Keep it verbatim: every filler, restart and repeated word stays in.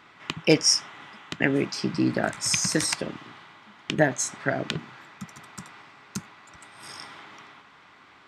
it's motd.system. That's the problem.